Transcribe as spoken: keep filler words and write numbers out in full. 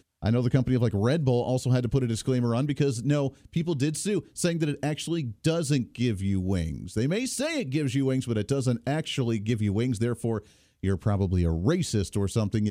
I know the company of like Red Bull also had to put a disclaimer on because, no, people did sue, saying that it actually doesn't give you wings. They may say it gives you wings, but it doesn't actually give you wings. Therefore, you're probably a racist or something